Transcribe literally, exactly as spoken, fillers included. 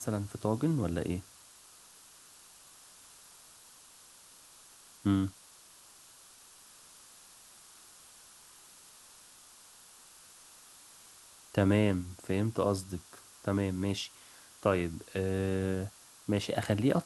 مثلا في طاجن ولا ايه؟ امم. تمام، فهمت قصدك. تمام، ماشي. طيب، آه ماشي، اخليه